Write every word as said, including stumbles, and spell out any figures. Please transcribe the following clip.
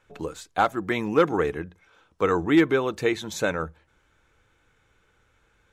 after being liberated, but a rehabilitation center